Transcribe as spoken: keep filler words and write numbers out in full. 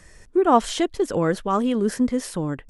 Rudolph shipped his oars while he loosened his sword.